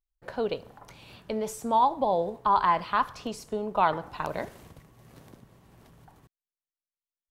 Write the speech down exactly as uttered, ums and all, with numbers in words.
Coating. In this small bowl, I'll add half teaspoon garlic powder,